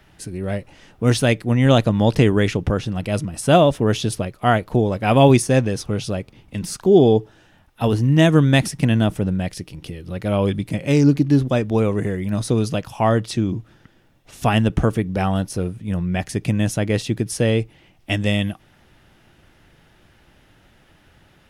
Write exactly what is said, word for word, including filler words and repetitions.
basically, right? Where it's like when you're like a multiracial person, like as myself, where it's just like, all right, cool. Like I've always said this, where it's like in school, I was never Mexican enough for the Mexican kids. Like I'd always be, hey, look at this white boy over here, you know? So it was like hard to find the perfect balance of, you know, Mexicanness, I guess you could say. And then